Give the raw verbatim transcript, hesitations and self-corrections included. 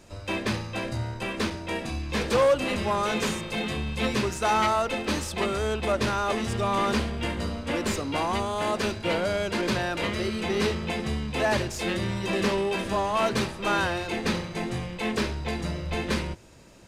He told me once he was out of this world, but now he's gone with some other girl. Remember, baby, that it's really no fault of mine.